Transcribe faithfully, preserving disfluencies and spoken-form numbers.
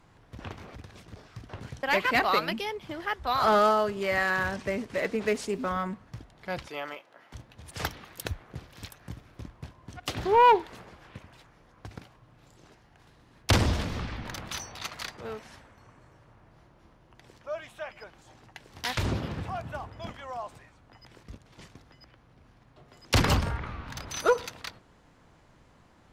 Did I have camping. bomb again? Who had bomb? Oh yeah, they, they. I think they see bomb. God damn it! Woo! Move. Thirty seconds. Time's up. Move your asses. Ooh.